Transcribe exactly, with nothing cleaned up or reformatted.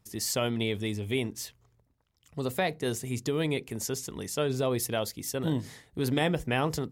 There's so many of these events. Well, the fact is he's doing it consistently. So is Zoe Sadowski-Synnott. Mm. It was Mammoth Mountain